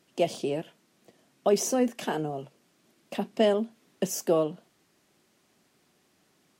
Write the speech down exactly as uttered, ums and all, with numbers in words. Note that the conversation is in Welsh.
Gellir, oesoedd canol, capel, ysgol.